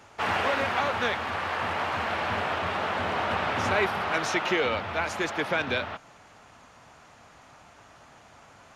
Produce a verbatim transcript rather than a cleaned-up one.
Brilliant opening. Safe and secure. That's this defender.